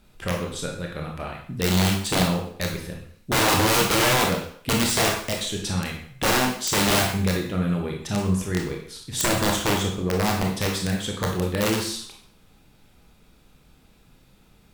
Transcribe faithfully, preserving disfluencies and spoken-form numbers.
products that they're going to buy. They need to know everything. Well, give yourself extra time. Don't say, yeah, I can get it done in a week. Tell them three weeks. If something screws up with the lab and it takes an extra couple of days,